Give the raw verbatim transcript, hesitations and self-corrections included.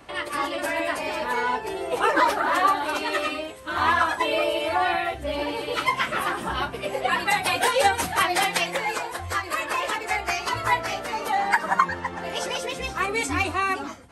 I wish I have